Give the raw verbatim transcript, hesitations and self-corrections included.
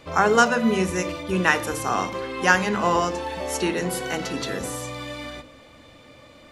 Our love of music unites us all, young and old, students and teachers.